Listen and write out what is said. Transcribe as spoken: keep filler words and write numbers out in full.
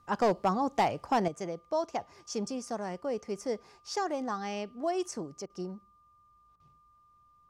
啊，还有房屋贷款的这个补贴，甚至所来过推出少年人的买厝基金。